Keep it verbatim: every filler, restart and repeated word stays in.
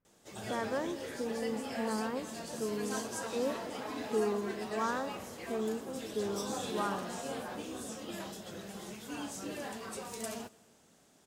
seven three nine two eight two one three zero one.